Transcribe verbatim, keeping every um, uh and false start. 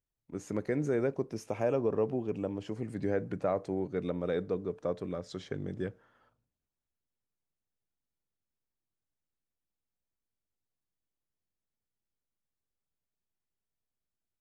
بس مكان زي ده كنت استحالة اجربه غير لما اشوف الفيديوهات بتاعته، غير لما الاقي الضجة بتاعته اللي على السوشيال ميديا.